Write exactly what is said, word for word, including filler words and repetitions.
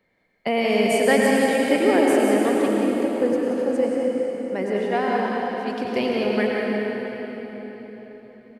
É, cidadezinha de interior, assim, né? Não tem muita coisa pra fazer. Mas eu já vi que tem uma.